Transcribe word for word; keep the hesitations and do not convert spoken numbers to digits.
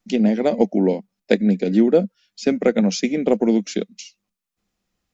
blanc i negre o color, tècnica lliure, sempre que no siguin reproduccions.